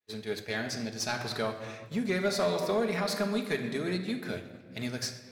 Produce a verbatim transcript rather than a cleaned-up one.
He gives them to his parents, and the disciples go, "You gave us all authority. How come we couldn't do it and you could?" And he looks,